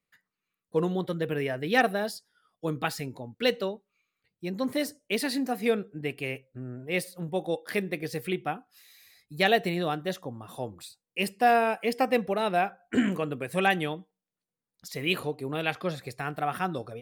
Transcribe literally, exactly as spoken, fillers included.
con un montón de pérdida de yardas o en pase incompleto. Y entonces esa sensación de que mmm, es un poco gente que se flipa, ya la he tenido antes con Mahomes. Esta, esta temporada, cuando empezó el año, se dijo que una de las cosas que estaban trabajando o que habían